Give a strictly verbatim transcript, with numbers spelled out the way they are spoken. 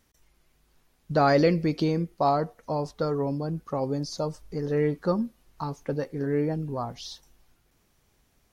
The island became part of the Roman province of Illyricum after the Illyrian Wars.